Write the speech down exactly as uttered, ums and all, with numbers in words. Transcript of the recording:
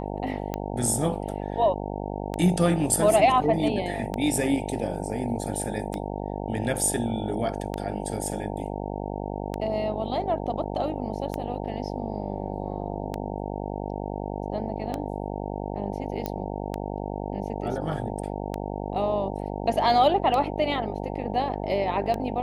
بالظبط. واو. ايه طيب هو مسلسل رائعة تاني فنية يعني. بتحبيه زي كده، زي المسلسلات دي، من نفس الوقت بتاع المسلسلات دي؟ أه والله انا ارتبطت قوي بالمسلسل اللي هو كان اسمه، استنى كده، انا نسيت اسمه، أنا نسيت على اسمه. مهلك. اه بس انا اقول لك على واحد تاني على ما افتكر ده، آه عجبني